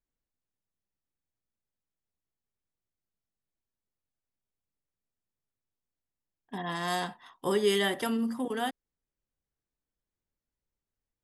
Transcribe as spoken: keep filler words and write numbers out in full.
À, ủa vậy là trong khu đó